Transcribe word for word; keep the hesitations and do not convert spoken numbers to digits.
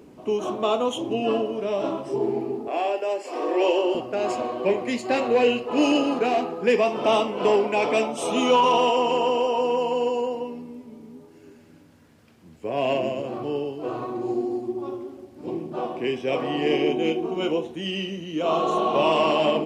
Tus manos puras, alas rotas, conquistando altura, levantando una canción. Vamos, que ya vienen nuevos días, vamos.